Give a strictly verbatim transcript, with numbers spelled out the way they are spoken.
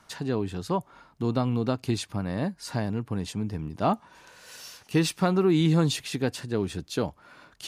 찾아오셔서 노닥노닥 게시판에 사연을 보내시면 됩니다. 게시판으로 이현식 씨가 찾아오셨죠.